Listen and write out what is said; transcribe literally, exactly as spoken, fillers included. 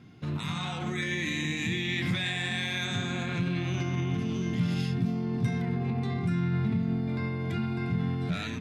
I'll revenge.